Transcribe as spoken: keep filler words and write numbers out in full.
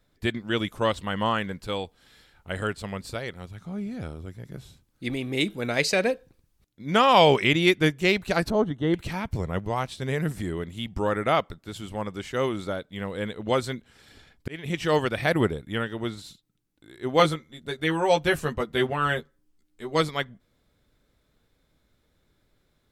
Didn't really cross my mind until I heard someone say it. And I was like, oh, yeah. I was like, I guess. You mean me when I said it? No, idiot. The Gabe, I told you, Gabe Kaplan. I watched an interview, and he brought it up. This was one of the shows that, you know, and it wasn't, they didn't hit you over the head with it. You know, it was, it wasn't, they were all different, but they weren't, it wasn't like,